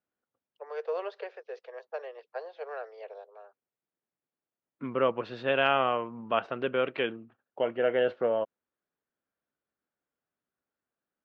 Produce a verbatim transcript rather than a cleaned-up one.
Como que todos los K F Cs que no están en España son una mierda, hermano. Bro, pues ese era bastante peor que cualquiera que hayas probado.